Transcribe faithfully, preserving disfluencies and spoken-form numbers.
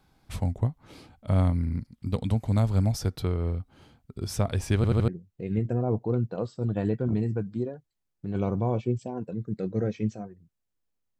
enfants, quoi. Euh, donc, donc on a vraiment cette euh, ça et c'est vrai. حلو لان انت ملعب الكوره انت اصلا غالبا بنسبه كبيره من ال اربعة وعشرين ساعه انت ممكن تأجره عشرين ساعه منهم.